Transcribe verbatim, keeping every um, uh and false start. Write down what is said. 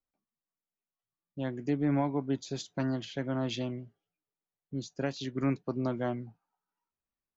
"Jak gdyby mogło być coś wspanialszego na ziemi, niż tracić grunt pod nogami."